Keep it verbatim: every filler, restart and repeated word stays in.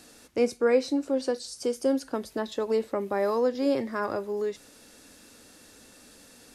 The inspiration for such systems comes naturally from biology and how evolution